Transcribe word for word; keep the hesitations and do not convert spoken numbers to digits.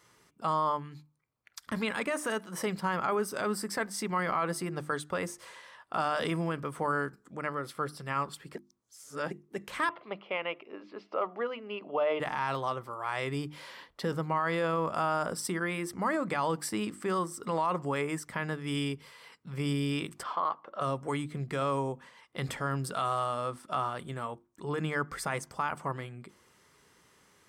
Um, I mean, I guess at the same time, I was I was excited to see Mario Odyssey in the first place, uh, even when before whenever it was first announced, because the, the cap mechanic is just a really neat way to add a lot of variety to the Mario uh, series. Mario Galaxy feels in a lot of ways kind of the the top of where you can go in terms of uh, you know linear precise platforming